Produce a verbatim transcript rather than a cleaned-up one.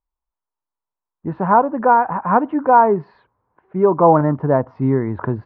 Yeah, so how did the guy? How did you guys feel going into that series? Because